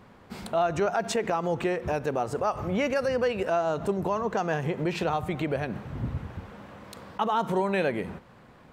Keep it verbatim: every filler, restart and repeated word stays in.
जो अच्छे कामों के एतबार से। ये कहते हैं कि भाई तुम कौन हो? कहा मैं बिश्र हाफ़ी की बहन। अब आप रोने लगे।